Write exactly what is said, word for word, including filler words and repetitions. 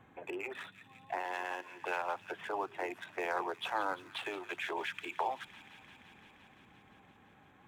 and uh, facilitates their return to the Jewish people.